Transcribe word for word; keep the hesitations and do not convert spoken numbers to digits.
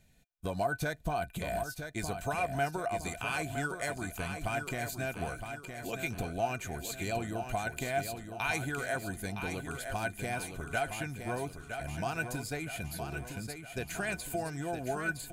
The Martech Podcast the Martech is a proud Podcast member of the I Hear Everything I Podcast Hear Network. Podcast Looking Network. to launch or scale your podcast? Scale your I Hear Everything I delivers hear podcast everything production, podcast, growth, production, and monetization growth, solutions monetization, that transform your words